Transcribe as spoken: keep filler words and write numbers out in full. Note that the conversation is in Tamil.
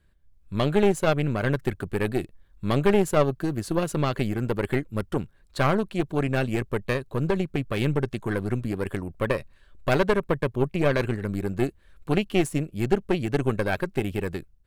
மங்களேசாவின் மரணத்திற்குப் பிறகு, மங்களேசாவுக்கு விசுவாசமாக இருந்தவர்கள் மற்றும் சாளுக்கியப் போரினால் ஏற்பட்ட கொந்தளிப்பைப் பயன்படுத்திக் கொள்ள விரும்பியவர்கள் உட்பட பலதரப்பட்ட போட்டியாளர்களிடமிருந்து புலிகேசின் எதிர்ப்பை எதிர்கொண்டதாகத் தெரிகிறது.